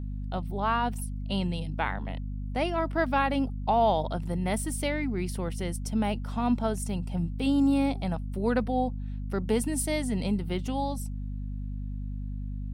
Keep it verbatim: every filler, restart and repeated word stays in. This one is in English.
of lives and the environment. They are providing all of the necessary resources to make composting convenient and affordable for businesses and individuals.